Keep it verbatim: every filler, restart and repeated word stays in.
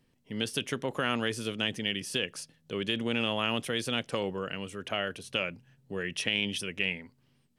He missed the Triple Crown races of nineteen eighty-six, though he did win an allowance race in October and was retired to stud, where he changed the game.